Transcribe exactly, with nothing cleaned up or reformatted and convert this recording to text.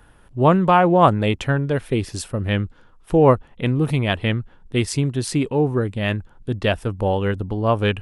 One by one they turned their faces from him, for, in looking at him, they seemed to see over again the death of Balder the Beloved.